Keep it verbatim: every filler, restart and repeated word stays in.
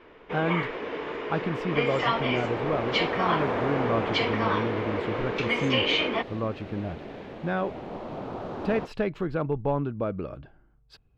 And I can see the logic in that as well. It's a kind of grim logic at the moment, but I can see the logic in that. Now, let's take, for example, Bonded by Blood.